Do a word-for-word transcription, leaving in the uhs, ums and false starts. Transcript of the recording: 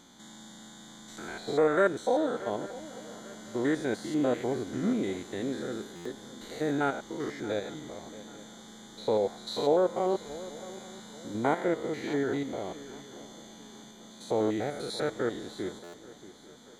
So I read the solar pump. The reason it's not supposed to do anything is it cannot push that heat pump. So solar pump, not going to push your heat pump. So you have to separate the two.